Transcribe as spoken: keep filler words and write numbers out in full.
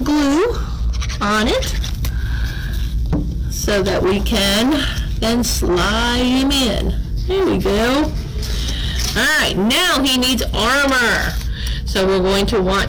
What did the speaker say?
glue on it so that we can then slide him in. There we go. Alright, now he needs armor. So we're going to want